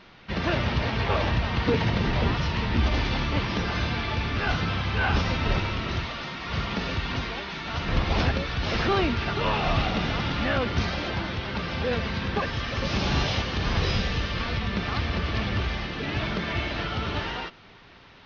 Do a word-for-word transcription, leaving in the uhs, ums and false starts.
Clean! Now you...